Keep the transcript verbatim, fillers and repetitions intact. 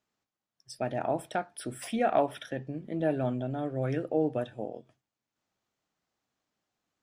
Es war der Auftakt zu vier Auftritten in der Londoner Royal Albert Hall.